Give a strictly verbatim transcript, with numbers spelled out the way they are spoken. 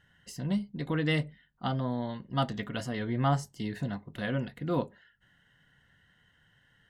ですよね。で、これで、あの、待っててください、呼びますっていうふうなことをやるんだけど、